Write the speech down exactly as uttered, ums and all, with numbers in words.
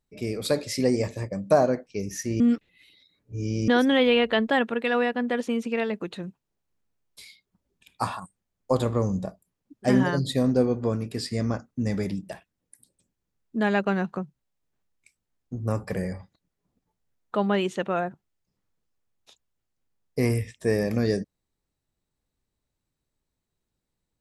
Que, o sea, que sí la llegaste a cantar, que sí. Mm, Y, No, no la llegué a cantar. ¿Por qué la voy a cantar si ni siquiera la escucho? ajá, otra pregunta. Hay una Ajá, canción de Bad Bunny que se llama Neverita. no la conozco. No creo. ¿Cómo dice, para ver? Este, no, ya